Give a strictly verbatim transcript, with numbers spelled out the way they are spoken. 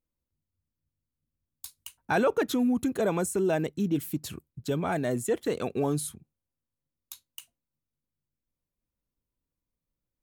A lokacin hutun ƙaramar sallah na Eid al-Fitr, jama'a na ziyartar ‘yan uwansu.